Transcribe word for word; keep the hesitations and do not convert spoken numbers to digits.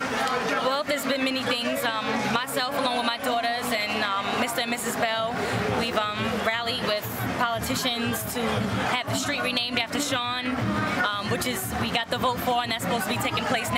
Well, there's been many things. Um, myself, along with my daughters and um, Mister and Missus Bell, we've um, rallied with politicians to have the street renamed after Sean, um, which is we got the vote for, and that's supposed to be taking place now.